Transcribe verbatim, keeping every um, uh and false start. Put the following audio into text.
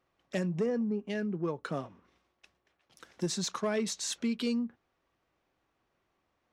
and then the end will come. This is Christ speaking